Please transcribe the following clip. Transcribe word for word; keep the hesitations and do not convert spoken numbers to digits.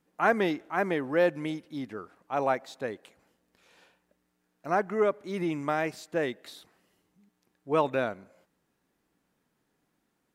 I'm a, I'm a red meat eater. I like steak. And I grew up eating my steaks well done.